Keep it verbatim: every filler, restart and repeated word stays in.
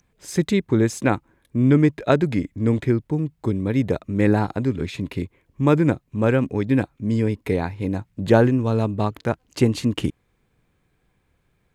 City ꯄꯨꯂꯤꯁꯅ ꯅꯨꯃꯤꯠ ꯑꯗꯨꯒꯤ ꯅꯨꯡꯊꯤꯜ ꯄꯨꯡ ꯀꯨꯟꯃꯔꯤꯗ ꯃꯦꯂꯥ ꯑꯗꯨ ꯂꯣꯏꯁꯤꯟꯈꯤ꯫ ꯃꯗꯨꯅ ꯃꯔꯝ ꯑꯣꯏꯗꯨꯅ ꯃꯤꯑꯣꯏ ꯀꯌꯥ ꯍꯦꯟꯅ ꯖꯂꯤꯌꯥꯟꯋꯥꯂꯥ ꯕꯥꯒꯇ ꯆꯦꯟꯁꯤꯟꯈꯤ꯫